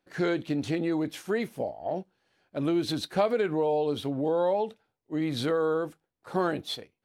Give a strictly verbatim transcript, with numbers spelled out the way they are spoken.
could continue its free fall and lose its coveted role as the world reserve currency.